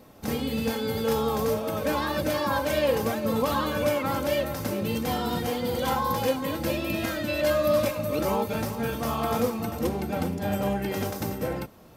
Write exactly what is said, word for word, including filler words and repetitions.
രോഗങ്ങൾ മാറും